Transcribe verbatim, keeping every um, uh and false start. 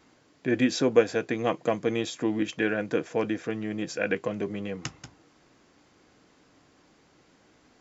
they did so by setting up companies through which they rented four different units at the condominium